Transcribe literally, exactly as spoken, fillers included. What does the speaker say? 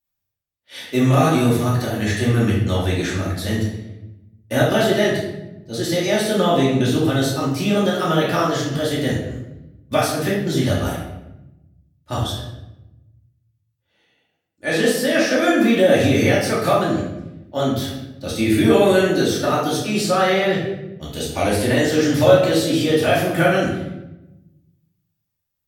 Im Radio fragte eine Stimme mit norwegischem Akzent: Herr Präsident, das ist der erste Norwegen-Besuch eines amtierenden amerikanischen Präsidenten. Was empfinden Sie dabei? Pause. Es ist sehr schön, wieder hierher zu kommen und dass die Führungen des Staates Israel und des palästinensischen Volkes sich hier treffen können.